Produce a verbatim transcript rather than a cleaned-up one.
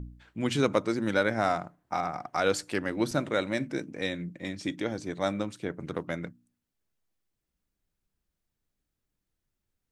muchos zapatos similares a, a, a los que me gustan realmente en, en sitios así randoms que de pronto los venden.